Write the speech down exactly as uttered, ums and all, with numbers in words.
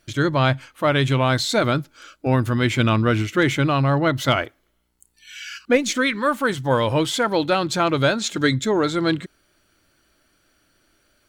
by Friday, July seventh. More information on registration on our website. Main Street Murfreesboro hosts several downtown events to bring tourism and